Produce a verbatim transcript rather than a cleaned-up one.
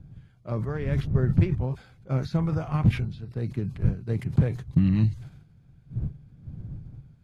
uh, very expert people uh, some of the options that they could uh, they could pick. Mm-hmm.